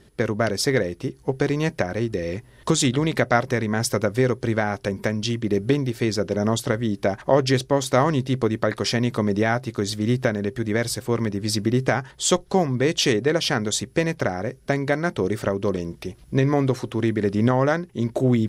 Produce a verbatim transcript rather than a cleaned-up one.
per rubare segreti o per iniettare idee. Così l'unica parte rimasta davvero privata, intangibile e ben difesa della nostra vita, oggi esposta a ogni tipo di palcoscenico mediatico e svilita nelle più diverse forme di visibilità, soccombe e cede lasciandosi penetrare da ingannatori fraudolenti. Nel mondo futuribile di Nolan, in cui